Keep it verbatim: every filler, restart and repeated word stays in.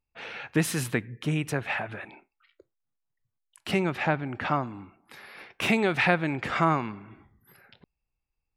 This is the gate of heaven. King of heaven, come. King of heaven, come.